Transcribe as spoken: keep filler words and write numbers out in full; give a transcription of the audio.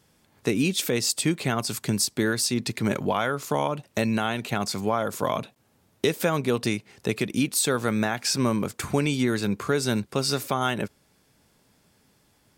They each face two counts of conspiracy to commit wire fraud and nine counts of wire fraud. If found guilty, they could each serve a maximum of twenty years in prison plus a fine of